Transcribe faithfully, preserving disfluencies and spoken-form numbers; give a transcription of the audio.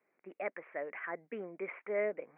The episode had been disturbing.